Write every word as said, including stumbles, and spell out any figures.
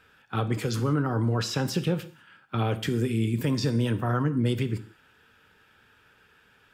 uh, because women are more sensitive uh, to the things in the environment, maybe